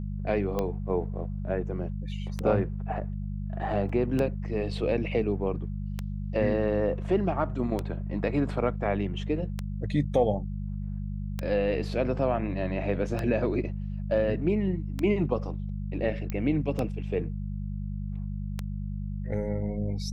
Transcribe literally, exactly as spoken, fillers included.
ايوه، هو هو هو ايوه تمام. مش اسألني. طيب ه- هجيب لك سؤال حلو برضو. مم. آه فيلم عبده موتة انت اكيد اتفرجت عليه مش كده؟ أكيد طبعا. آه السؤال ده طبعا يعني هيبقى سهل قوي. آه مم. مين مين البطل؟ الاخر كان مين البطل في الفيلم؟ آه